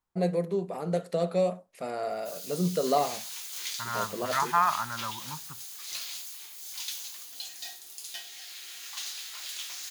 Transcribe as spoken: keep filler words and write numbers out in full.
إنك برضه يبقى عندك طاقة، فلازم تطلّعها، أنت أنا هتطلّعها في إيه؟ بصراحة أنا لو نُص